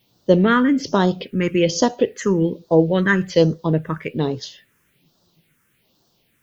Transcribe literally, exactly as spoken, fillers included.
The marlin spike may be a separate tool or one item on a pocket knife.